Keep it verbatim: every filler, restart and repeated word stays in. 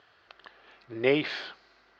neef